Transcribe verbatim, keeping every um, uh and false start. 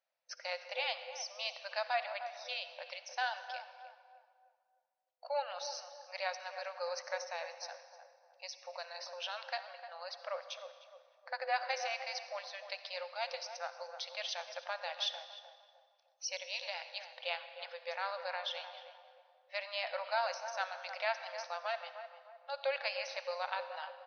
Ская дрянь смеет выговаривать ей, патрицианке. «Кунус!» — грязно выругалась красавица. Испуганная служанка метнулась прочь. Когда хозяйка использует такие ругательства, лучше держаться подальше. Сервилия и впрямь не выбирала выражения. Вернее, ругалась самыми грязными словами, но только если была одна.